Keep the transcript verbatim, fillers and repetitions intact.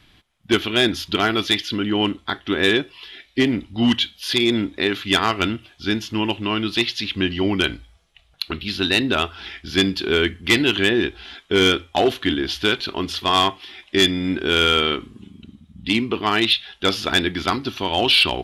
Differenz dreihundertsechzehn Millionen aktuell. In gut zehn, elf Jahren sind es nur noch neunundsechzig Millionen. Und diese Länder sind äh, generell äh, aufgelistet, und zwar in äh, dem Bereich, dass es eine gesamte Vorausschau